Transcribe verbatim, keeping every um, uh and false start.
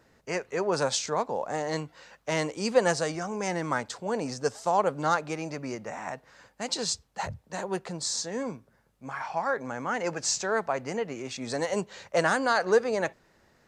It, it was a struggle. And, and even as a young man in my twenties, the thought of not getting to be a dad, that just, that, that would consume my heart and my mind. It would stir up identity issues. And, and, and I'm not living in a